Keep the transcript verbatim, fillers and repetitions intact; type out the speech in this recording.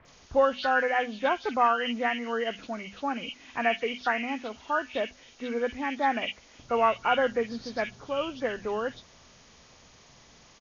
Poor started as just a bar in January of twenty twenty and have faced financial hardship due to the pandemic. But while other businesses have closed their doors,